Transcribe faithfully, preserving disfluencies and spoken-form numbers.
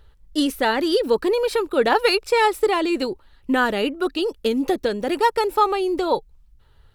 ఈసారి ఒక నిమిషం కూడా వెయిట్ చేయాల్సి రాలేదు. నా రైడ్ బుకింగ్ ఎంత తొందరగా కన్ఫర్మ్ అయిందో!